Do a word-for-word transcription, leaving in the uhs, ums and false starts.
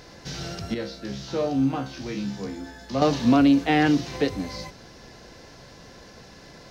Yes, there's so much waiting for you. Love, money, and fitness.